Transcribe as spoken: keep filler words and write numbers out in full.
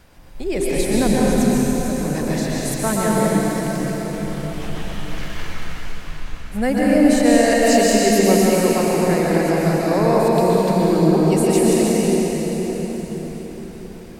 I jesteśmy na miejscu. Zapowiada się wspaniale. Znajdujemy się w siedzibie Suwalskiego Parku Krajobrazowego w Turtulu. Jesteśmy